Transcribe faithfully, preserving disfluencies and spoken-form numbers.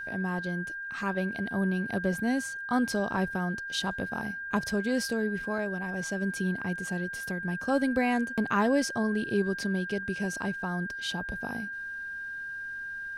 imagined having and owning a business until I found Shopify. I've told you the story before. When I was seventeen, I decided to start my clothing brand, and I was only able to make it because I found Shopify.